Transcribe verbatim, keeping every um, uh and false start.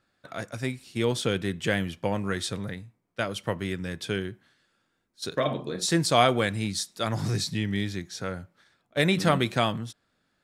I, I think he also did James Bond recently. That was probably in there too. So probably. Since I went, he's done all this new music. So anytime mm. he comes,